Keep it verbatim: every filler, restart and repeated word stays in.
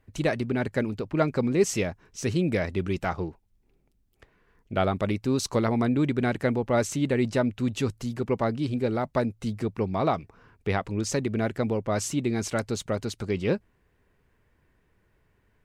tidak dibenarkan untuk pulang ke Malaysia sehingga diberitahu. Dalam pada itu, sekolah memandu dibenarkan beroperasi dari jam tujuh tiga puluh pagi hingga lapan tiga puluh malam. Pihak pengurusan dibenarkan beroperasi dengan seratus peratus pekerja.